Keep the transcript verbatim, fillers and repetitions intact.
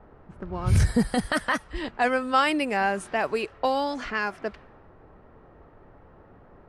the one. And reminding us that we all have the